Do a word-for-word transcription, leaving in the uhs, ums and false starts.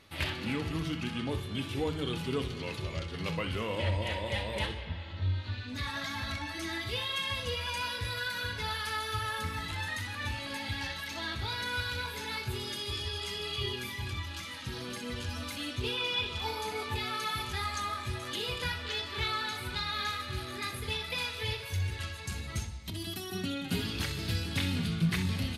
Неуклюжий бегемот ничего не разберет, но старательно поет.